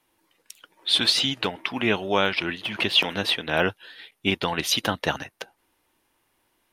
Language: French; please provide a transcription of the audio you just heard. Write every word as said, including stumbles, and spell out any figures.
Ceci dans tous les rouages de l'Éducation nationale et dans les sites internet.